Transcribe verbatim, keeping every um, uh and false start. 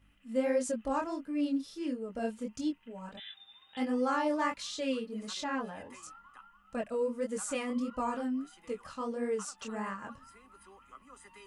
There is a bottle green hue above the deep water, and a lilac shade in the shallows, but over the sandy bottom the color is drab.